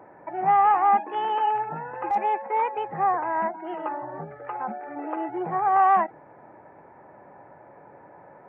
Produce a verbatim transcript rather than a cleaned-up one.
दिखा के अपने ही हाथ